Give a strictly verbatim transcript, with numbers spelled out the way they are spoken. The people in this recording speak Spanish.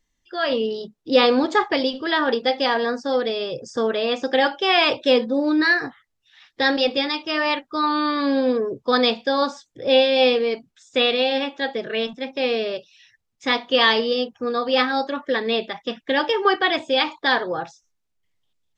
Y, y hay muchas películas ahorita que hablan sobre, sobre eso. Creo que, que Duna también tiene que ver con, con estos eh, seres extraterrestres que, o sea, que hay, que uno viaja a otros planetas, que creo que es muy parecida a Star Wars.